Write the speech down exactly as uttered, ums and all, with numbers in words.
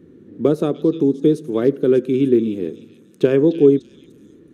बस आपको toothpaste white colour की ही लेनी है, चाहे वो कोई